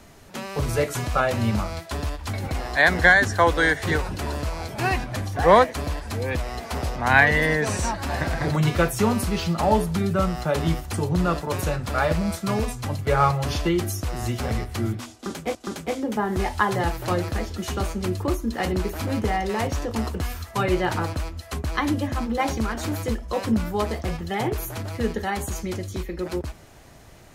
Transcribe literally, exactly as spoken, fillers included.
und sechs Teilnehmer. And guys, how do you feel? Good. Good? Good. Nice. Kommunikation zwischen Ausbildern verlief zu hundert Prozent reibungslos und wir haben uns stets sicher gefühlt. Am Ende waren wir alle erfolgreich und schlossen den Kurs mit einem Gefühl der Erleichterung und Freude ab. Einige haben gleich im Anschluss den Open Water Advanced für dreißig Meter Tiefe gebucht.